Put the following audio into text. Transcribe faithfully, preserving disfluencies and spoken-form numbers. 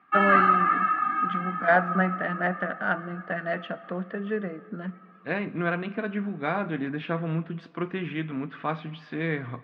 estão aí divulgados na internet, na internet à torta e à direita, né? É, não era nem que era divulgado, eles deixavam muito desprotegido, muito fácil de ser